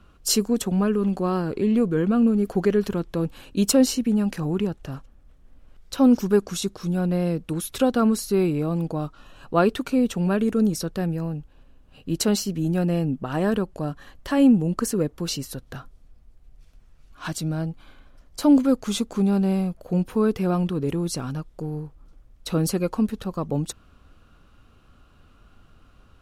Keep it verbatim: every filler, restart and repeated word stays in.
지구 종말론과 인류 멸망론이 고개를 들었던 이천십이 년 겨울이었다. 천구백구십구 년에 노스트라다무스의 예언과 와이 투 케이 종말 이론이 있었다면 이천십이 년엔 마야력과 타임 몽크스 웹봇이 있었다. 하지만 천구백구십구 년에 공포의 대왕도 내려오지 않았고 전 세계 컴퓨터가 멈춰